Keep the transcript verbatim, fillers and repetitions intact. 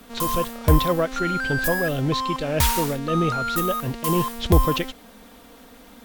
Salford, Hometown, Wright, Freely, Plymouth, Farnwell, Misky, Diaspora, Lemmy, Hubzilla and any small projects